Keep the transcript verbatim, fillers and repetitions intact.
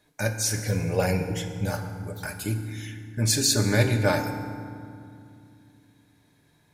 Atsakan language, na Ati, consists of many dialects.